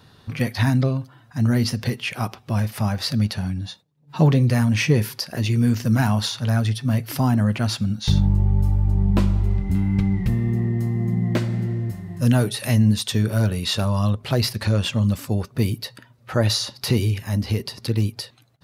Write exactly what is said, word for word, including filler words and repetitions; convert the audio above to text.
object handle and raise the pitch up by five semitones. Holding down Shift as you move the mouse allows you to make finer adjustments. The note ends too early, so I'll place the cursor on the fourth beat, press T and hit delete.